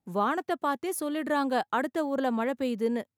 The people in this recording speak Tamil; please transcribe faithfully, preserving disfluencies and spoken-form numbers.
வானத்த பாத்தே சொல்லிடுறாங்க அடுத்த ஊர்ல மழை பெய்யுதுன்னு.